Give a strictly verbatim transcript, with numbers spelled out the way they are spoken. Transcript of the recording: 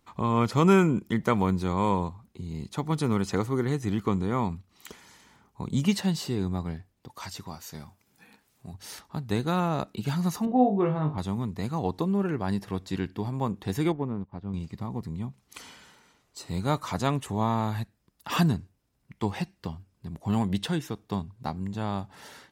어, 저는 일단 먼저 이 첫 번째 노래 제가 소개를 해드릴 건데요. 어, 이기찬 씨의 음악을 또 가지고 왔어요. 어, 아, 내가 이게 항상 선곡을 하는 과정은 내가 어떤 노래를 많이 들었지를 또 한번 되새겨보는 과정이기도 하거든요. 제가 가장 좋아하는 또 했던 뭐 그냥 미쳐 있었던 남자